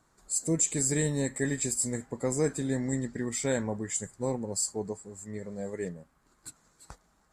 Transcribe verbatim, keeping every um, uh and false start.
С точки зрения количественных показателей мы не превышаем обычных норм расходов в мирное время.